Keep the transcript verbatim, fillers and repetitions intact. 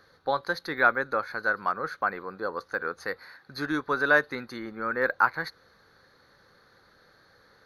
পঞ্চাশটি গ্রামের দশ হাজার মানুষ পানিবন্দী অবস্থায় রয়েছে। জুড়ি উপজেলায় তিনটি ইউনিয়নের আঠাশ